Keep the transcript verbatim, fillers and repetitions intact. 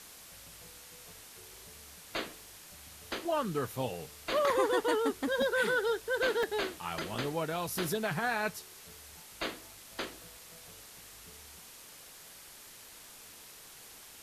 Wonderful. I wonder what else is in a hat.